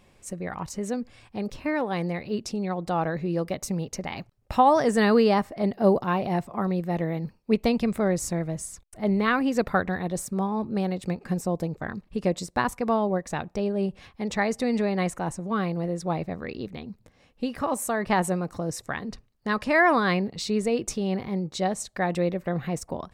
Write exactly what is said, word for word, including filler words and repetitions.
severe autism, and Caroline, their eighteen-year-old daughter, who you'll get to meet today. Paul is an O E F and O I F Army veteran. We thank him for his service. And now he's a partner at a small management consulting firm. He coaches basketball, works out daily, and tries to enjoy a nice glass of wine with his wife every evening. He calls sarcasm a close friend. Now, Caroline, she's eighteen and just graduated from high school.